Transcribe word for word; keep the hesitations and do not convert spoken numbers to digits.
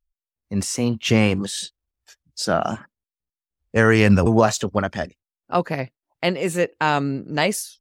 in Saint James. It's a area in the west of Winnipeg. Okay. And is it um nice